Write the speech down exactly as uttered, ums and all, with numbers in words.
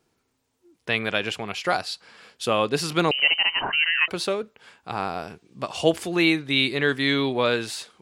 thing that I just want to stress. So this has been a episode, uh, but hopefully the interview was